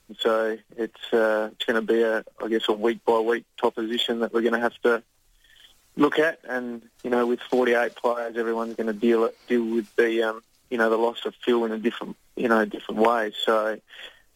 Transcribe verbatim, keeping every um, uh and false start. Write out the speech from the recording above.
So it's uh, it's going to be a, I guess, a week by week proposition that we're going to have to look at. And you know, with forty-eight players, everyone's going to deal deal with the um, you know the loss of Phil in a different you know different way. So